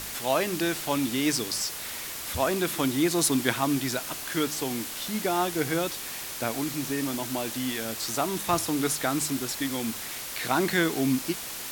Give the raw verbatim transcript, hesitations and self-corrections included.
Freunde von Jesus. Freunde von Jesus, und wir haben diese Abkürzung KIGA gehört. Da unten sehen wir nochmal die äh, Zusammenfassung des Ganzen. Das ging um Kranke, um